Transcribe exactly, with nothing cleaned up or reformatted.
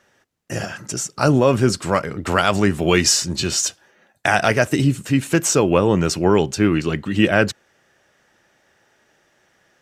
Yeah, just I love his gra- gravelly voice and just I got the, he he fits so well in this world too. He's like he adds